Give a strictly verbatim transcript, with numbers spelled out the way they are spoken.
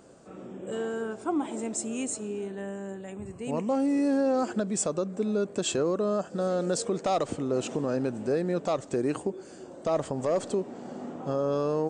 فما حزام سياسي لعماد الدايمي؟ والله احنا بصدد التشاور. احنا الناس كل تعرف شكون عماد الدايمي وتعرف تاريخه تعرف نظافته. اه